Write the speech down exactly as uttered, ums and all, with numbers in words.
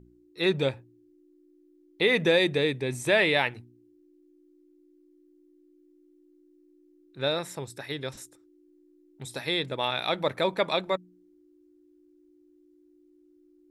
ايه ده؟ ايه ده ايه ده ايه ده ازاي يعني؟ لا يا اسطى، مستحيل يا اسطى. مستحيل، ده مع اكبر كوكب اكبر.